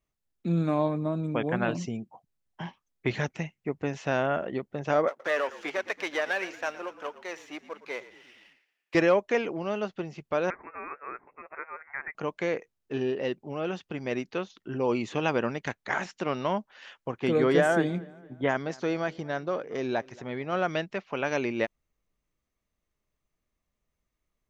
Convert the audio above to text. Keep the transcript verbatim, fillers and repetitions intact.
No, no, Fue Canal ninguno. cinco. Fíjate, yo pensaba, yo pensaba, pero fíjate que ya analizándolo creo que sí, porque creo que el- uno de los principales, creo que el- el- uno de los primeritos lo hizo la Verónica Castro, ¿no? Porque Creo yo que ya, sí. ya me estoy imaginando, eh, la que se me vino a la mente fue la Galilea